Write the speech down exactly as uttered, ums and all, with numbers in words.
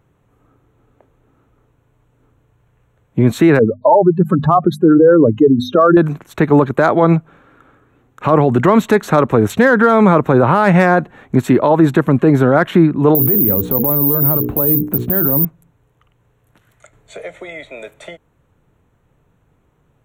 You can see it has all the different topics that are there, like getting started. Let's take a look at that one. How to hold the drumsticks, how to play the snare drum, how to play the hi-hat. You can see all these different things. They're actually little videos. So if I want to learn how to play the snare drum. So if we're using the T